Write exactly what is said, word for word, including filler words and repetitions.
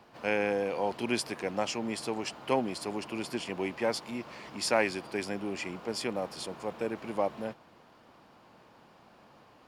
o turystykę, naszą miejscowość, tą miejscowość turystycznie, bo i Piaski, i Sajzy, tutaj znajdują się i pensjonaty, są kwatery prywatne.